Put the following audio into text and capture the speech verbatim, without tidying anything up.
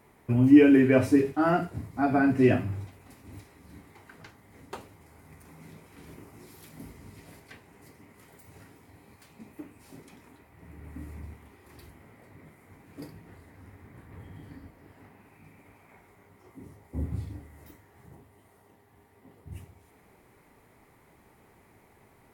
On lit les versets un à vingt et un.